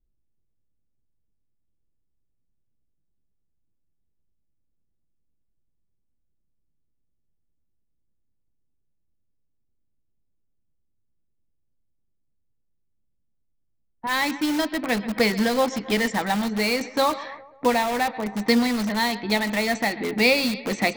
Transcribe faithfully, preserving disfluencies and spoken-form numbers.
Ay, sí, no te preocupes. Luego, si quieres, hablamos de esto. Por ahora, pues, estoy muy emocionada de que ya me traigas al bebé y, pues, aquí